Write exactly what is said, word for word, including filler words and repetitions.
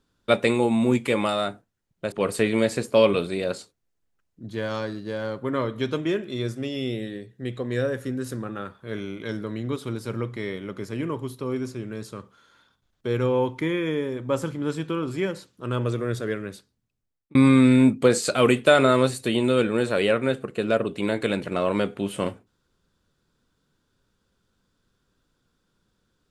La tengo muy quemada, pues, por seis meses todos los días. Ya, ya, ya. Bueno, yo también, y es mi, mi comida de fin de semana. El, el domingo suele ser lo que, lo que desayuno. Justo hoy desayuné eso. Pero, ¿qué? ¿Vas al gimnasio todos los días? ¿O nada más de lunes a viernes? Mm, pues ahorita nada más estoy yendo de lunes a viernes porque es la rutina que el entrenador me puso.